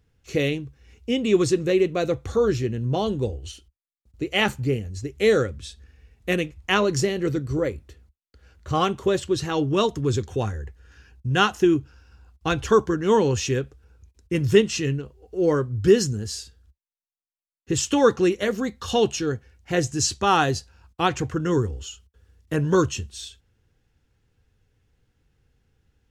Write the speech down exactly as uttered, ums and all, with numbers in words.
Okay? India was invaded by the Persian and Mongols, the Afghans, the Arabs, and Alexander the Great. Conquest was how wealth was acquired, not through entrepreneurship, invention, or business. Historically, every culture has despised entrepreneurs and merchants.